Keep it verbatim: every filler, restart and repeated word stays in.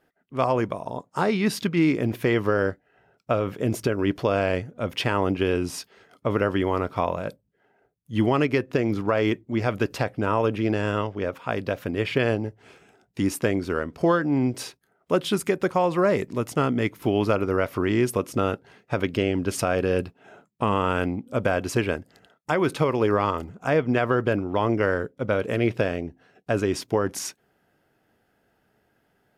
volleyball. I used to be in favor of instant replay, of challenges, of whatever you want to call it. You want to get things right. We have the technology now. We have high definition. These things are important. Let's just get the calls right. Let's not make fools out of the referees. Let's not have a game decided on a bad decision. I was totally wrong. I have never been wronger about anything as a sports